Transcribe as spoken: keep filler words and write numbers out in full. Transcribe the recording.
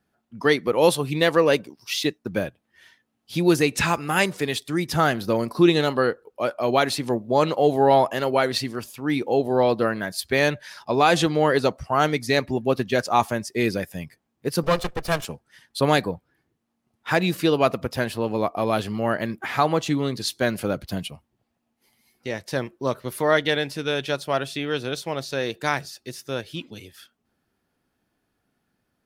great, but also he never like shit the bed. He was a top nine finish three times, though, including a number a, a wide receiver one overall and a wide receiver three overall during that span. Elijah Moore is a prime example of what the Jets offense is, I think. It's a bunch of potential. So, Michael, how do you feel about the potential of Elijah Moore, and how much are you willing to spend for that potential? Yeah, Tim, look, before I get into the Jets wide receivers, I just want to say, guys, it's the heat wave.